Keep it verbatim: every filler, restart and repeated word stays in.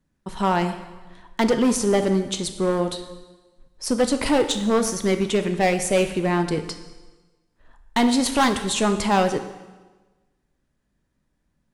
of high, and at least eleven inches broad, so that a coach and horses may be driven very safely round it, and it is flanked with strong towers at